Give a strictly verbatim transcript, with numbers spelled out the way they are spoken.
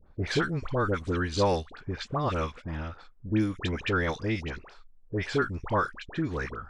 A certain part of the result is thought of as due to material agents, a certain part to labor.